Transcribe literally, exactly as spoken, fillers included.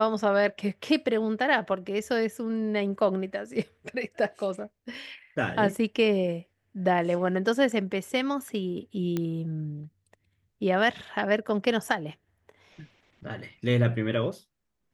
Vamos a ver qué, qué preguntará, porque eso es una incógnita siempre, estas cosas. Dale. Así que, dale, bueno, entonces empecemos y, y, mm, y a ver, a ver con qué nos sale. Dale, ¿lees la primera voz?